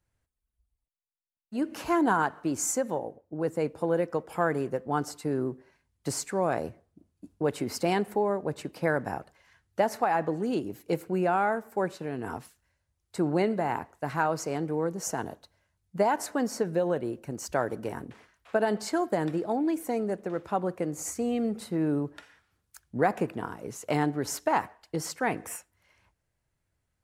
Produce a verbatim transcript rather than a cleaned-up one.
You cannot be civil with a political party that wants to destroy what you stand for, what you care about. That's why I believe if we are fortunate enough to win back the House and or the Senate, that's when civility can start again. But until then, the only thing that the Republicans seem to recognize and respect is strength.